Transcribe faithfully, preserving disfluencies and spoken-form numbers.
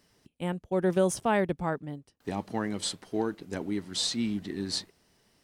and Porterville's fire department. The outpouring of support that we have received is